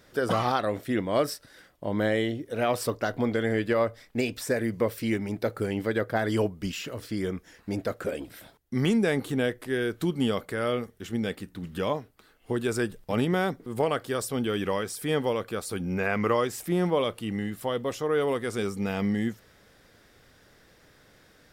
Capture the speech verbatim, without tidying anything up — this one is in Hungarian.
Ez a három film az, amelyre azt szokták mondani, hogy a népszerűbb a film, mint a könyv, vagy akár jobb is a film, mint a könyv. Mindenkinek tudnia kell, és mindenki tudja, hogy ez egy anime. Van, aki azt mondja, hogy rajzfilm, valaki azt, hogy nem rajzfilm, valaki műfajba sorolja, valaki azt mondja, hogy ez nem műfaj.